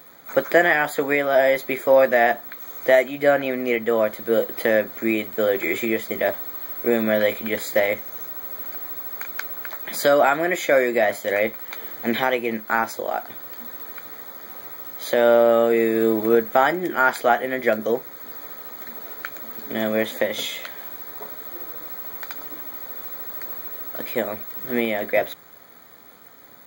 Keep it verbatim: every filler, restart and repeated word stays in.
But then I also realized before that that you don't even need a door to build, to breed villagers. You just need a room where they can just stay. So I'm going to show you guys today on how to get an ocelot. So you would find an ocelot in a jungle. Now where's fish? I'll kill him. Let me uh, grab some.